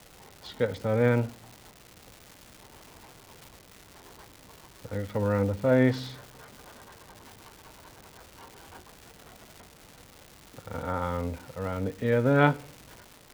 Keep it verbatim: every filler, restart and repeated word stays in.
sketch that in. And come around the face. And around the ear there.